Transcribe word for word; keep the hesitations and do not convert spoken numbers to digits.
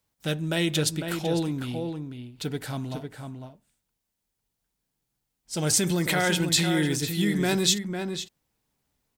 that may just be, may calling, just be me calling me to become love. To become love. So my simple so encouragement, simple encouragement to you is if you manage, you manage